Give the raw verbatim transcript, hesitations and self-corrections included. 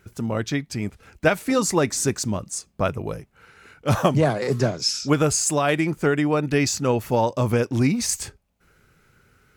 to March eighteenth. That feels like six months, by the way. Um, yeah, it does. With a sliding thirty-one day snowfall of at least